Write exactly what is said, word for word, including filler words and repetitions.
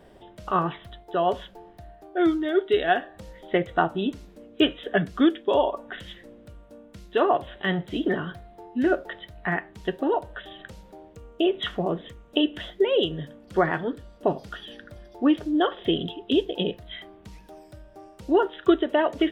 asked Dov. "Oh no, dear," said Bubby. "It's a good box." Dov and Dina looked at the box. It was a plain brown box with nothing in it. "What's good about this